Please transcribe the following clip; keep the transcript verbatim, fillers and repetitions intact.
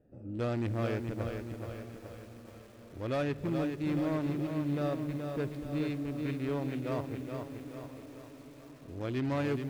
لا نهاية له. ولا يتم الإيمان إلا بالتسليم باليوم الآخر ولما يكون